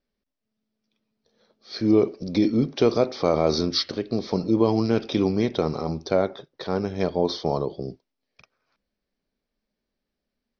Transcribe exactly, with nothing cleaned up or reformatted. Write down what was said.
Für geübte Radfahrer sind Strecken von über hundert Kilometern am Tag keine Herausforderung.